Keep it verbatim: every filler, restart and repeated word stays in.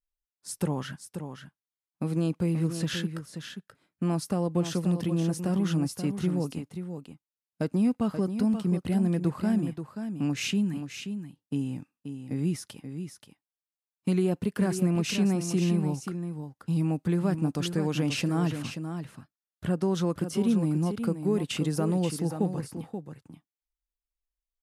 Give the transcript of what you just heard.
Строже, строже. В ней появился, в ней появился шик, шик, но стало больше но внутренней больше настороженности и тревоги. тревоги. От нее пахло От тонкими пахло пряными тонкими духами, духами мужчиной, мужчиной и, и виски. виски. Илья прекрасный Илья мужчина и сильный волк. сильный волк. Ему плевать Ему на то, что его женщина альфа. Женщина альфа. Продолжила Катерина, и нотка горечи резанула слух оборотня.